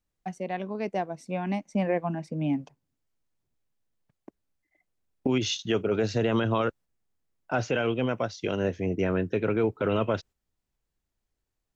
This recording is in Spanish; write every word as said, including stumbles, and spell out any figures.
hacer algo que te apasione sin reconocimiento. Uy, yo creo que sería mejor hacer algo que me apasione, definitivamente. Creo que buscar una pasión